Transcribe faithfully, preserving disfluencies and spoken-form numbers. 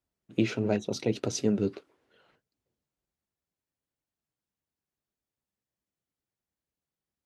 Eh schon weiß, was gleich passieren wird.